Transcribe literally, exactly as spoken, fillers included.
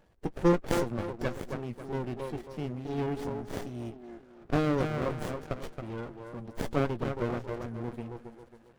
The corpse of my destiny floated fifteen years on the sea, all at once touched the earth, when it started a breath and living.